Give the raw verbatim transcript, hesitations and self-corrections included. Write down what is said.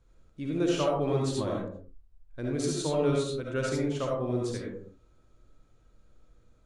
Even the shopwoman smiled, and Missus Saunders, addressing the shopwoman, said,